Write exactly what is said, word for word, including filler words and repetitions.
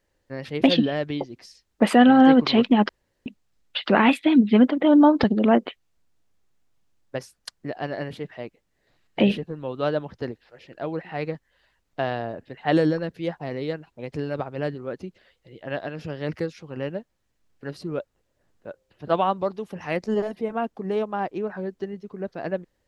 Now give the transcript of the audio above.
انا شايفها ماشي. اللي هي بيزكس. بس انا لو انا بتذاكر برضه. بتشاركني هت- مش هتبقى عايز تعمل زي ما انت بتعمل مامتك دلوقتي. بس لا، انا انا شايف حاجه. انا ايه؟ شايف الموضوع ده مختلف عشان اول حاجه، آه في الحاله اللي انا فيها حاليا، الحاجات اللي انا بعملها دلوقتي، يعني انا انا شغال كذا شغلانه في نفس الوقت. ف- فطبعا برضو في الحاجات اللي انا فيها مع الكليه ومع ايه والحاجات التانية دي كلها، فانا